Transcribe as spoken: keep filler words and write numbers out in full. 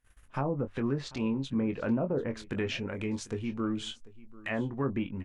how the Philistines made another expedition against the Hebrews and were beaten.